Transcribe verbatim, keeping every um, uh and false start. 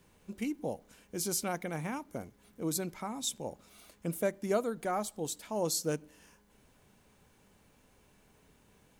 people. It's just not going to happen. It was impossible. In fact, the other Gospels tell us that